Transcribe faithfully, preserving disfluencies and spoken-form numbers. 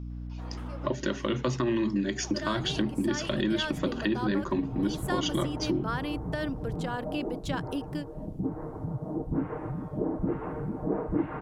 Auf der Vollversammlung am nächsten Tag stimmten die israelischen Vertreter dem Kompromissvorschlag zu.